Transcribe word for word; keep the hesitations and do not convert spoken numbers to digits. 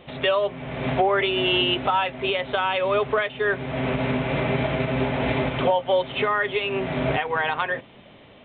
Still forty-five P S I oil pressure, twelve volts charging, and we're at one hundred.